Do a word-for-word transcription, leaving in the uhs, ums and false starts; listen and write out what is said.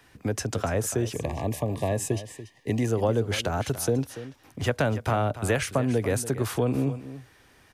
Mitte dreißig oder Anfang dreißig in diese Rolle gestartet sind. Ich habe da ein paar sehr spannende Gäste gefunden.